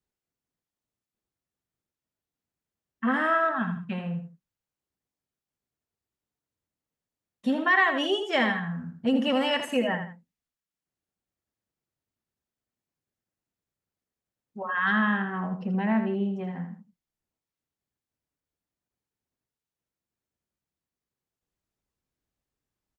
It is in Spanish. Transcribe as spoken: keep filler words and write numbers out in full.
Ah, okey. ¡Qué maravilla! ¿En qué universidad? Guau, qué maravilla.